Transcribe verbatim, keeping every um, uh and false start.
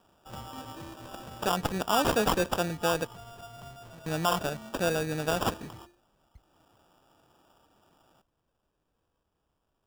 Johnson also sits on the board of the Mater Perla University.